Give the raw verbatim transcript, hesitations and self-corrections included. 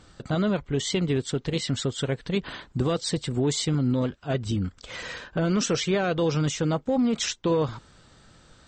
на номер плюс семь девятьсот три семьсот сорок три двадцать восемь ноль один. Ну что ж, я должен еще напомнить, что